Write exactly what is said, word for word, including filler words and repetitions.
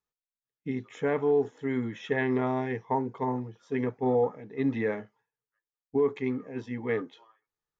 He travelled through Shanghai, Hong Kong, Singapore and India, working as he went.